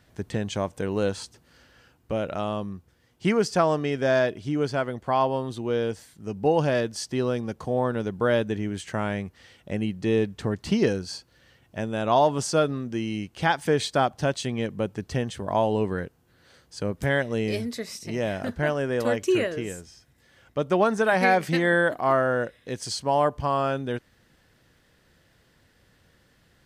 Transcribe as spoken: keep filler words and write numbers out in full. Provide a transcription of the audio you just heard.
the Tinch off their list. But um, he was telling me that he was having problems with the bullhead stealing the corn or the bread that he was trying, and he did tortillas, and that all of a sudden the catfish stopped touching it, but the Tinch were all over it. So apparently, interesting. Yeah, apparently they like tortillas. But the ones that I have here are, it's a smaller pond. There's